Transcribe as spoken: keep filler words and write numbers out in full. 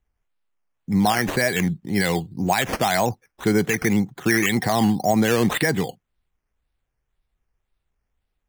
mindset and, you know, lifestyle so that they can create income on their own schedule.